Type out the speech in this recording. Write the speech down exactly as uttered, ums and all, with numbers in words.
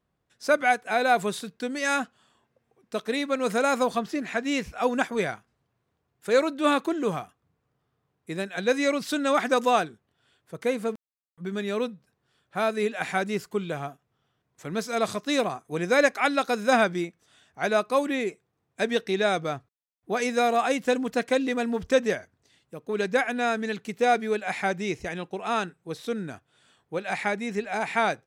سبعة آلاف وستمائة تقريبا وثلاثة وخمسين حديث أو نحوها، فيردها كلها. إذن الذي يرد سنة واحدة ضال، فكيف بمن يرد هذه الأحاديث كلها؟ فالمسألة خطيرة. ولذلك علق الذهبي على قول أبي قلابة: وإذا رأيت المتكلم المبتدع يقول دعنا من الكتاب والأحاديث، يعني القرآن والسنة والأحاديث الآحاد،